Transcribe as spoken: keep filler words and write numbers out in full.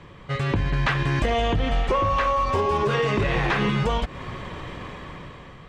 Let it go away.